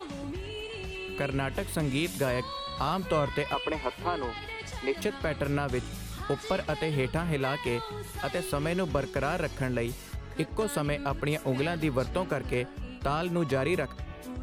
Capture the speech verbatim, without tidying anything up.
ਕਰਨਾਟਕ ਸੰਗੀਤ ਗਾਇਕ ਆਮ ਤੌਰ 'ਤੇ ਆਪਣੇ ਹੱਥਾਂ ਨੂੰ ਨਿਸ਼ਚਿਤ ਪੈਟਰਨਾਂ ਵਿੱਚ ਉੱਪਰ ਅਤੇ ਹੇਠਾਂ ਹਿਲਾ ਕੇ ਅਤੇ ਸਮੇਂ ਨੂੰ ਬਰਕਰਾਰ ਰੱਖਣ ਲਈ ਇੱਕੋ ਸਮੇਂ ਆਪਣੀਆਂ ਉਂਗਲਾਂ ਦੀ ਵਰਤੋਂ ਕਰਕੇ ਤਾਲ ਨੂੰ ਜਾਰੀ ਰੱਖ